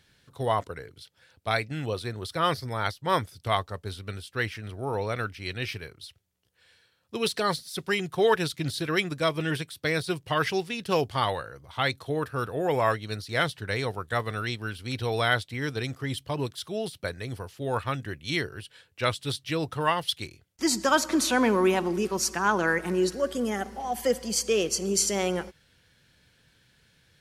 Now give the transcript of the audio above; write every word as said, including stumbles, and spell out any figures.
cooperatives. Biden was in Wisconsin last month to talk up his administration's rural energy initiatives. The Wisconsin Supreme Court is considering the governor's expansive partial veto power. The High Court heard oral arguments yesterday over Governor Evers' veto last year that increased public school spending for four hundred years. Justice Jill Karofsky. This does concern me where we have a legal scholar, and he's looking at all fifty states, and he's saying